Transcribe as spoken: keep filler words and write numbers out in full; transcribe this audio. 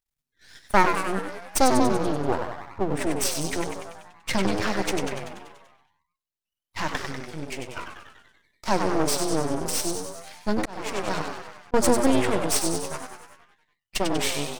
仿佛将你我步入其中，成为他的主人。他肯定知道，他跟我心有灵犀，能感受到我最微弱的心跳。正是